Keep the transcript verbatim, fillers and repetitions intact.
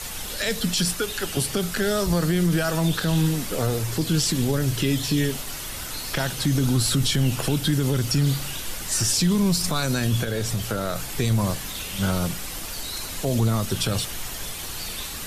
ето, че стъпка по стъпка вървим, вярвам към каквото и да си говорим, Кейти, както и да го сучим, каквото и да въртим. Със сигурност това е най-интересната тема на по-голямата част